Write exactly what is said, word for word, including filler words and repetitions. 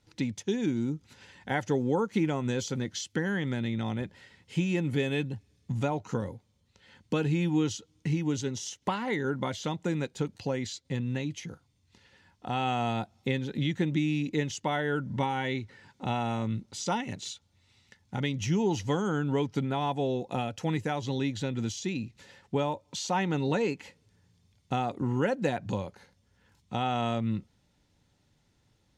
fifty-two, after working on this and experimenting on it, he invented Velcro. But he was he was inspired by something that took place in nature. Uh, and you can be inspired by um, science. I mean, Jules Verne wrote the novel uh, twenty thousand Leagues Under the Sea. Well, Simon Lake uh, read that book. Um